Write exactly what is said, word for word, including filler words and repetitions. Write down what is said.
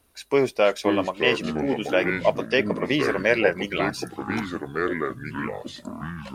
Kas põhjustajaks olla magneesiumi puudus, räägib Apotheka proviisor Merle Miglas.